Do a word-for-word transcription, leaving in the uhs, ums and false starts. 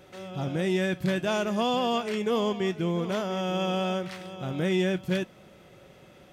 همه پدرها اینو میدونن، همه پدر